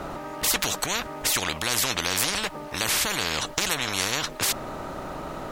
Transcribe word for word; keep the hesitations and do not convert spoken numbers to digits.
C'est pourquoi, sur le blason de la ville, la chaleur et la lumière